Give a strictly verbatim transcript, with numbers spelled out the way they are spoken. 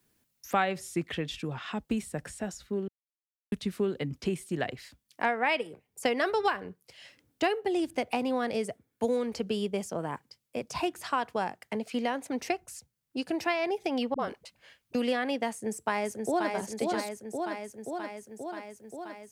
Five secrets to a happy, successful, beautiful, and tasty life. Alrighty. So number one, don't believe that anyone is born to be this or that. It takes hard work. And if you learn some tricks, you can try anything you want. Giuliani thus inspires, inspires, all of us to just inspires, inspires, inspires, inspires, inspires.